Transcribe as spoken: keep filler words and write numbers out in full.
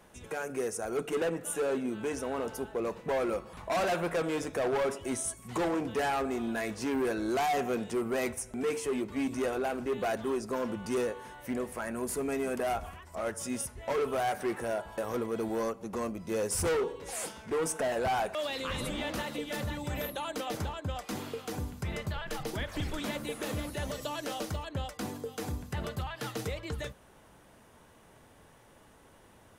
You can't guess. Okay, let me tell you, based on one or two polo polo, All Africa Music Awards is going down in Nigeria live and direct. Make sure you be there. Olamide Badoo is going to be there. Phyno Phyno, so many other artists all over Africa and all over the world, they're going to be there. So don't skylark. When people hear the baby, they go turn up, turn up.